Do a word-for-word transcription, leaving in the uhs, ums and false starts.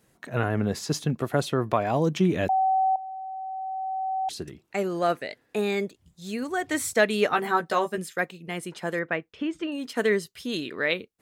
and I'm an assistant professor of biology at University. I love it. And you led this study on how dolphins recognize each other by tasting each other's pee, right?